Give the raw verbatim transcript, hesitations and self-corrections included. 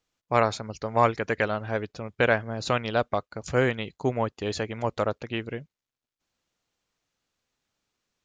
Varasemalt on valge tegelane hävitanud peremehe Sonny läpaka, fööni, kumuti ja isegi mootorrattakiivri.